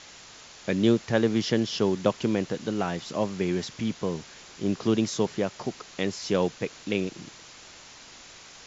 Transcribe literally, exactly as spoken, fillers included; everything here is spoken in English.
A new television show documented the lives of various people, including Sophia Cooke and Seow Peck Leng.